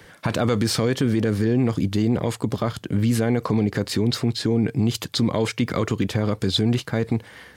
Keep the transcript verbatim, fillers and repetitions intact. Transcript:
hat aber bis heute weder Willen noch Ideen aufgebracht, wie seine Kommunikationsfunktion nicht zum Aufstieg autoritärer Persönlichkeiten,